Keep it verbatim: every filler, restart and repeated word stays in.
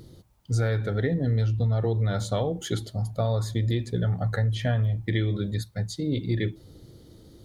За это время международное сообщество стало свидетелем окончания периода деспотии и репрессий.